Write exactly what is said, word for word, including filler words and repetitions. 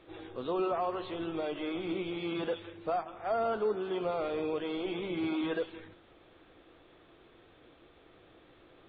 ذو العرش المجيد فعال لما يريد